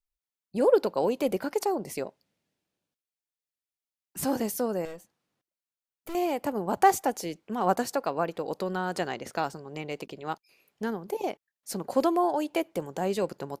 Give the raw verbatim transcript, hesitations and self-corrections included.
夜とか置いて出かけちゃうんですよ。そうです、そうです。で、多分私たち、まあ私とか割と大人じゃないですか、その年齢的には。なので、その子供を置いてっても大丈夫と思っ